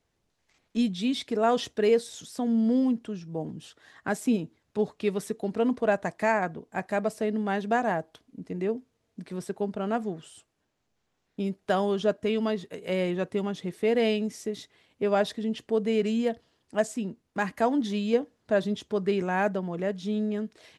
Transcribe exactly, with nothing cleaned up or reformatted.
E diz que lá os preços são muito bons. Assim, porque você comprando por atacado acaba saindo mais barato, entendeu? Do que você comprando avulso. Então, eu já tenho umas, eh, já tenho umas referências. Eu acho que a gente poderia, assim, marcar um dia para a gente poder ir lá dar uma olhadinha.